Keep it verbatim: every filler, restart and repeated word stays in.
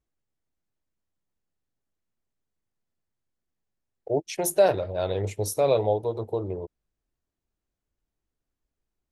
ومش مستاهلة، يعني مش مستاهلة الموضوع ده كله.